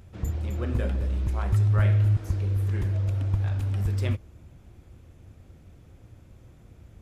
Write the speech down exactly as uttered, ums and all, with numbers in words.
a window that he tried to break to get through. Um, his attempt